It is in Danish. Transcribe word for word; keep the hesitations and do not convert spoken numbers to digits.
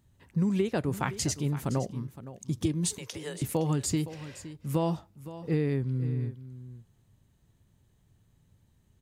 Nu ligger du faktisk inden for normen i gennemsnitlighed i forhold til, hvor... Øh,